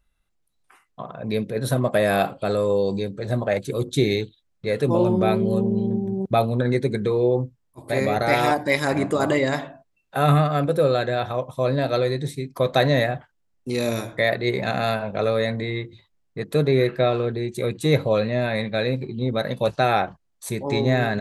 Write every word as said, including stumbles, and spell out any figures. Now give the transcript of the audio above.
Ah, gameplay itu sama kayak kalau gameplay sama kayak C O C. Dia itu bangun-bangun Oh, bangunan gitu gedung oke. kayak TH barak. TH Ah, gitu ah. ada ya? Ah, ah, ah, betul ada hall- hallnya kalau itu si kotanya ya. Ya. Kayak di ah, ah, kalau yang di itu di kalau di C O C hallnya ini kali ini ibaratnya kota, city-nya. Oh.